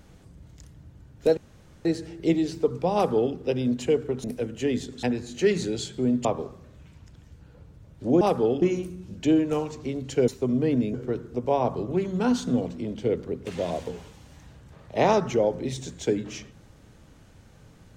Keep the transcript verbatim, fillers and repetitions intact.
That is, it is the Bible that interprets of Jesus, and it's Jesus who interprets the Bible. We, Bible, we do not interpret the meaning of the Bible. We must not interpret the Bible. Our job is to teach